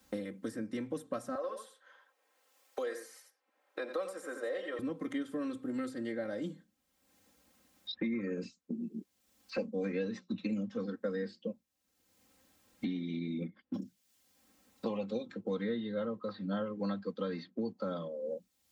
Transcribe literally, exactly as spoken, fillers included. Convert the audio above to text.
eh, pues en tiempos pasados, pues entonces es de ellos, ¿no? Porque ellos fueron los primeros en llegar ahí. Sí, es, se podría discutir mucho acerca de esto y sobre todo que podría llegar a ocasionar alguna que otra disputa o